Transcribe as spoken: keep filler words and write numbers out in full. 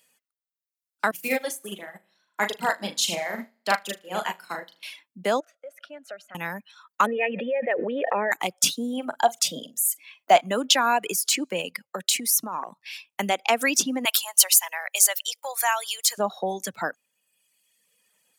Our fearless leader, our department chair, Doctor Gail Eckhart, built this cancer center on the idea that we are a team of teams, that no job is too big or too small, and that every team in the cancer center is of equal value to the whole department.